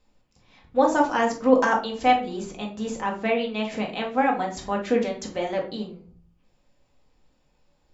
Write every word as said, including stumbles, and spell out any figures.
Most of us grew up in families, and these are very natural environments for children to develop in.